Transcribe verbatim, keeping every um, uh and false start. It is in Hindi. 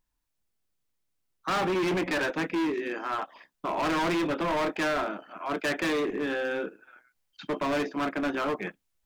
हाँ अभी ये मैं कह रहा था कि हाँ, और और ये बताओ और क्या और क्या क्या सुपर पावर इस्तेमाल करना चाहोगे?